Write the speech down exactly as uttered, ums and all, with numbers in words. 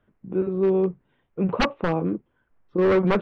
so im Kopf haben. So, manchmal